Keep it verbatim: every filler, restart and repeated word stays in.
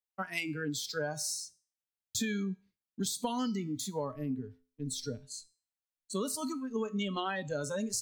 our anger and stress to responding to our anger and stress. So let's look at what Nehemiah does. I think it's